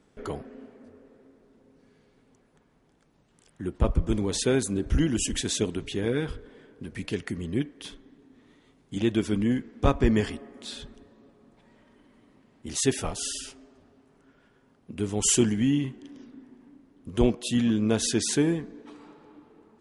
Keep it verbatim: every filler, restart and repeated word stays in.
Quand le pape Benoît seize n'est plus le successeur de Pierre depuis quelques minutes, il est devenu pape émérite. Il s'efface devant celui dont il n'a cessé